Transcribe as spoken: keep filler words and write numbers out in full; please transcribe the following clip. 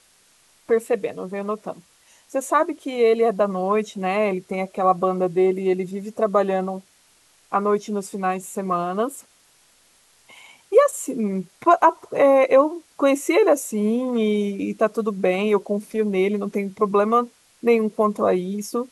Percebendo, eu venho notando. Você sabe que ele é da noite, né, ele tem aquela banda dele e ele vive trabalhando à noite nos finais de semanas. E assim, pa a eh, eu conheci ele assim e e tá tudo bem, eu confio nele, não tenho problema nenhum quanto a isso.